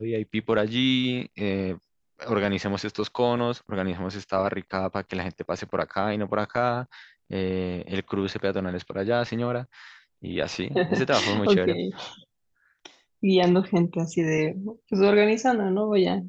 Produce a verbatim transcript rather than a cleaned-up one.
V I P por allí, eh, organicemos estos conos, organicemos esta barricada para que la gente pase por acá y no por acá, eh, el cruce peatonal es por allá, señora, y así. Ese trabajo es muy Ok, chévere. guiando gente así de, pues organizando, ¿no? Vaya,